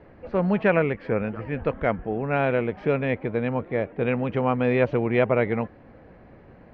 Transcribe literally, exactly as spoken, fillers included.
Son muchas las lecciones en distintos campos. Una de las lecciones es que tenemos que tener mucho más medidas de seguridad para que no